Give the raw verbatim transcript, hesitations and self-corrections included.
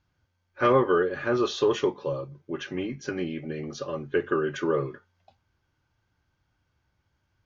However, it has a social club, which meets in the evenings on Vicarage Road.